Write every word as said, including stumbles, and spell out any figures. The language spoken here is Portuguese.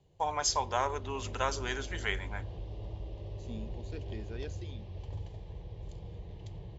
forma mais saudável dos brasileiros viverem, né? Sim, com certeza. E assim,